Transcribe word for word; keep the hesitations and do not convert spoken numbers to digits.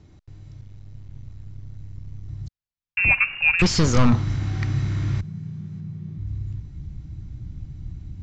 сезон.